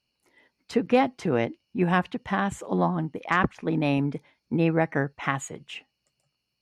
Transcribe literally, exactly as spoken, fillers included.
To get to it, you have to pass along the aptly named Kneerecker Passage.